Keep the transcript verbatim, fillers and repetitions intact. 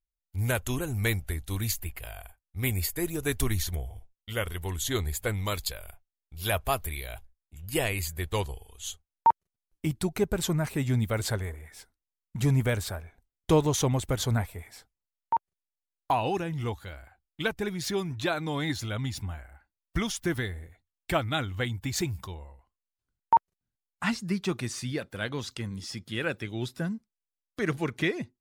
Naturalmente Turística. Ministerio de Turismo. La revolución está en marcha. La patria ya es de todos. ¿Y tú qué personaje Universal eres? Universal. Todos somos personajes. Ahora en Loja, la televisión ya no es la misma. Plus T V, Canal veinticinco. ¿Has dicho que sí a tragos que ni siquiera te gustan? ¿Pero por qué?